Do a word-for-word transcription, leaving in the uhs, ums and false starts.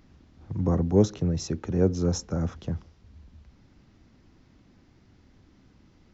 барбоскины секрет заставки